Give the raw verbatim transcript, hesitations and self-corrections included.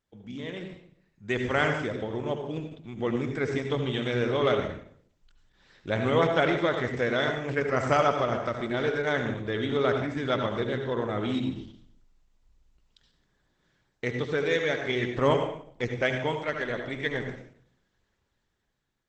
Viene de Francia por, por mil trescientos millones de dólares. Las nuevas tarifas que estarán retrasadas para hasta finales del año debido a la crisis de la pandemia del coronavirus. Esto se debe a que Trump está en contra que le apliquen el,